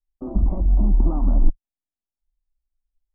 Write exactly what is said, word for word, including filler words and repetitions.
Pesky plumber.